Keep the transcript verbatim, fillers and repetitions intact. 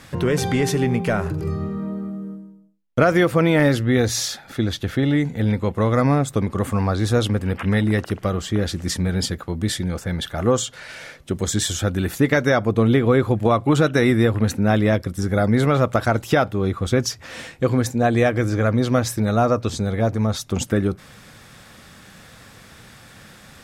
του ες μπι ες Ελληνικά. Ραδιοφωνία ες μπι ες, φίλες και φίλοι, ελληνικό πρόγραμμα. Στο μικρόφωνο μαζί σας με την επιμέλεια και παρουσίαση της σημερινής εκπομπής είναι ο Θέμης Καλός. Και όπως ίσως αντιληφθήκατε από τον λίγο ήχο που ακούσατε, ήδη έχουμε στην άλλη άκρη της γραμμής μας, από τα χαρτιά του ο ήχος έτσι, έχουμε στην άλλη άκρη της γραμμής μας στην Ελλάδα τον συνεργάτη μας, τον Στέλιο